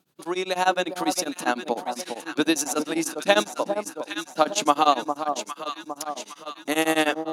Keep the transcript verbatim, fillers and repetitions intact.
really have any Christian temple, but this is at least a temple, Taj Mahal. And